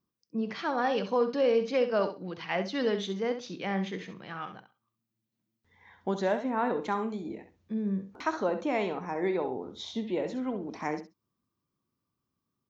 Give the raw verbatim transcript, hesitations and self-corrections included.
你看完以后对这个舞台剧的直接体验是什么样的？我觉得非常有张力。嗯，它和电影还是有区别，就是舞台